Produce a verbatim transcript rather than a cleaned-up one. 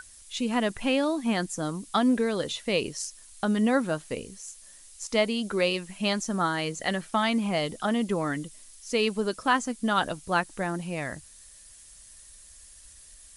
She had a pale, handsome, ungirlish face, a Minerva face, steady, grave, handsome eyes, and a fine head unadorned, save with a classic knot of black-brown hair.